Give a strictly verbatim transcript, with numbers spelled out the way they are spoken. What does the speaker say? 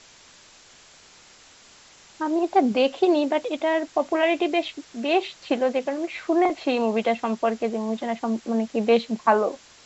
আমি এটা দেখিনি, বাট এটার পপুলারিটি বেশ বেশ ছিল, যে কারণে আমি শুনেছি মুভিটা সম্পর্কে, যে মুভিটা মানে কি বেশ ভালো।